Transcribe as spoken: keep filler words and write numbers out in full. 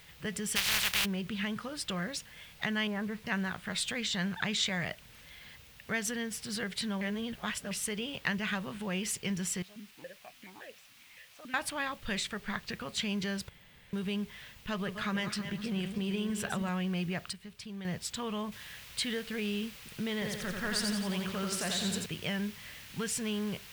The decisions are being made behind closed doors, and I understand that frustration. I share it. Residents deserve to know where they invest their city and to have a voice in decisions that affect their lives. So that's why I'll push for practical changes, moving public comment to the beginning of meetings, allowing maybe up to fifteen minutes total, two to three minutes per person, holding closed sessions at the end, listening